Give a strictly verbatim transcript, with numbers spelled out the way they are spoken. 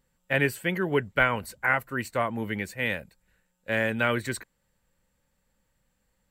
and his finger would bounce after he stopped moving his hand. And I was just